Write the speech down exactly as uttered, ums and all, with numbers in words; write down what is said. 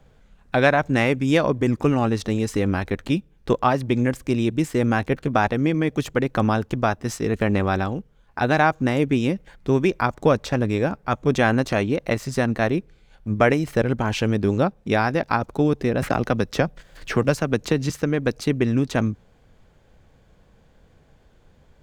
अगर आप नए भी है और बिल्कुल नॉलेज नहीं है शेयर मार्केट की, तो आज बिगनर्स के लिए भी शेयर मार्केट के बारे में मैं कुछ बड़े कमाल की बातें शेयर करने वाला हूँ। अगर आप नए भी हैं तो भी आपको अच्छा लगेगा, आपको जानना चाहिए। ऐसी जानकारी बड़े ही सरल भाषा में दूंगा। याद है आपको वो तेरह साल का बच्चा, छोटा सा बच्चा, जिस समय बच्चे बिल्लू चम